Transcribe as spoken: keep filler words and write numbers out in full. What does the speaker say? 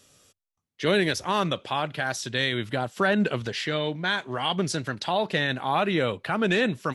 Joining us on the podcast today, we've got friend of the show, Matt Robinson from Tall Can Audio, coming in from